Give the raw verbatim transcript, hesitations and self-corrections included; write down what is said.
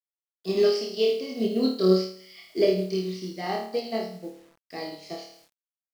En los siguientes minutos, la intensidad de las vocalizaciones